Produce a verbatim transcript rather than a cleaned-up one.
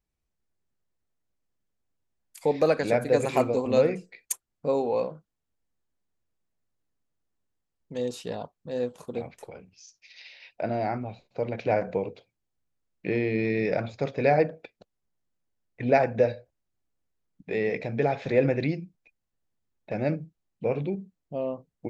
خد بالك عشان اللاعب في ده كذا فيرجيل حد فان هولندي. دايك. هو. ماشي يا عم، ادخل طب انت. كويس. انا يا عم هختار لك لاعب برضه. إيه انا اخترت لاعب. اللاعب ده إيه كان بيلعب في ريال مدريد. تمام. برضه. اه.